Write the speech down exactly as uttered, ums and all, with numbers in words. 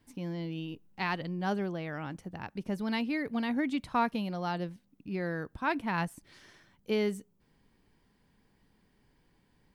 masculinity add another layer onto that? Because when I hear, when I heard you talking in a lot of your podcasts is